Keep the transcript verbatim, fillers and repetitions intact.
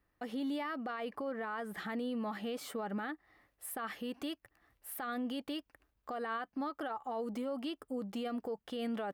अहिल्या बाईको राजधानी महेश्वरमा साहित्यिक, साङ्गीतिक, कलात्मक र औद्योगिक उद्यमको केन्द्र